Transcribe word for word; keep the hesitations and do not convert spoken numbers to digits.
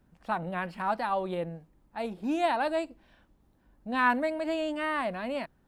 สั่งงานเช้าจะเอาเย็นไอ้เหี้ยแล้วได้งานแม่งไม่ใช่ง่ายๆนะเนี่ย